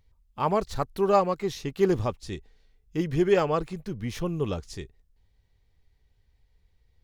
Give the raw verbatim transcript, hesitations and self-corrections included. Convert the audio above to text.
আমার ছাত্ররা আমাকে সেকেলে ভাবছে এই ভেবে আমার কিন্তু বিষণ্ণ লাগছে।